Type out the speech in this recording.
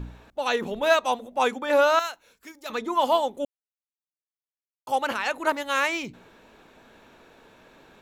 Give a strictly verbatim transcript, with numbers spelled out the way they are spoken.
ปล่อยผมเถอะปล่อยปล่อยกูไปเถอะคืออย่ามายุ่งกับห้องของกูของมันหายแล้วกูทำยังไง